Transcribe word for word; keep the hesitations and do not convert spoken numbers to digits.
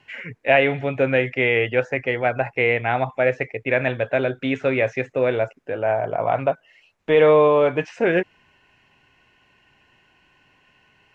Hay un punto en el que yo sé que hay bandas que nada más parece que tiran el metal al piso y así es toda la, la, la banda. Pero de hecho,